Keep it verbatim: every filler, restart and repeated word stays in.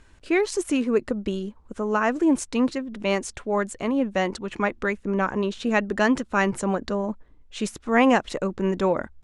Curious to see who it could be, with a lively instinctive advance towards any event which might break the monotony she had begun to find somewhat dull, she sprang up to open the door.